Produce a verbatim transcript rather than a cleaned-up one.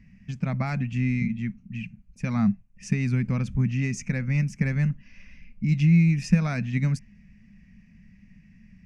de trabalho de, de, de, sei lá, seis, oito horas por dia, escrevendo, escrevendo, e de, sei lá, de, digamos...